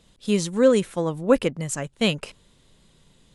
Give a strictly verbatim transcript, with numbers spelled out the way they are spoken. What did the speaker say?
He is really full of wickedness, I think.